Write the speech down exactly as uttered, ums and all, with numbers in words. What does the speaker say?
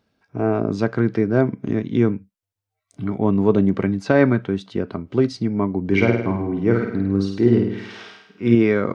э, закрытый, да, и он водонепроницаемый, то есть я там плыть с ним могу, бежать могу, ехать на велосипеде. И